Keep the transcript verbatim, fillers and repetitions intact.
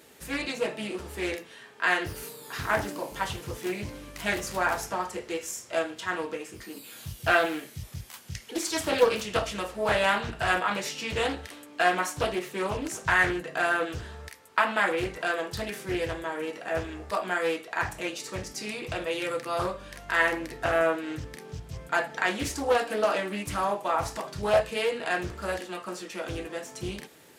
Food is a beautiful thing, and I just got passion for food, hence why I started this um, channel basically. Um, this is just a little introduction of who I am. Um, I'm a student, um, I study films, and um, I'm married. um, I'm twenty-three and I'm married. Um, got married at age twenty-two um, a year ago, and um, I, I used to work a lot in retail, but I've stopped working um, because I just want to concentrate on university.